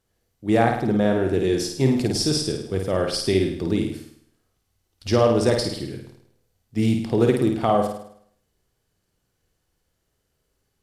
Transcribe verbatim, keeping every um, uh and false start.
We act in a manner that is inconsistent with our stated belief. John was executed. The politically powerful